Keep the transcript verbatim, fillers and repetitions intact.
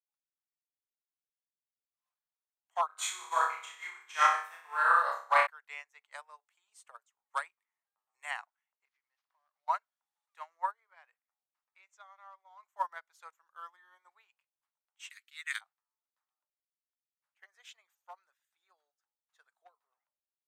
Part two of our interview with Jonathan Barrera of Riker Danzig L L P starts right now. If you missed part one, don't worry about it. It's on our long-form episode from earlier in the week. Check it out. Transitioning from the field to the courtroom,